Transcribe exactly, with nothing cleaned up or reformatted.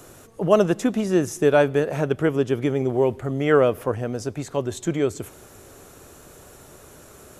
One of the two pieces that I've been, had the privilege of giving the world premiere of for him is a piece called the Studios de